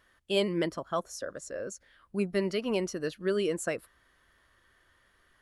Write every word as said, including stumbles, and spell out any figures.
in mental health services. We've been digging into this really insightful